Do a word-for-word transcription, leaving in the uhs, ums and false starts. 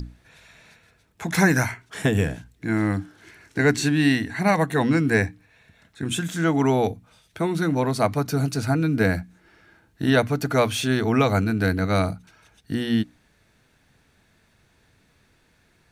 폭탄이다. 예. 어, 내가 집이 하나밖에 없는데 지금 실질적으로 평생 벌어서 아파트 한 채 샀는데 이 아파트 값이 올라갔는데 내가 이